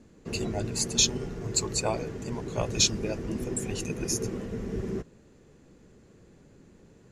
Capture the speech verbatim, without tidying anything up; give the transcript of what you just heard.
kemalistischen und sozialdemokratischen Werten verpflichtet ist.